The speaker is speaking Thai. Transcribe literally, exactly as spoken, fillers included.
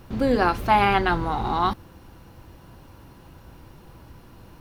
เบื่อแฟนอะหมอ